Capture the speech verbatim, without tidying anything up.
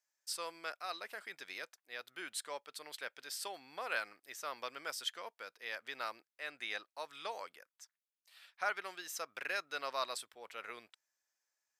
Som alla kanske inte vet är att budskapet som de släpper till sommaren i samband med mästerskapet är vid namn en del av laget. Här vill de visa bredden av alla supportrar runt